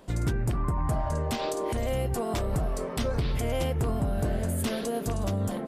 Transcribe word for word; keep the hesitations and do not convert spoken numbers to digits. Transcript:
Hey boy, hey boy, let's have it rolling.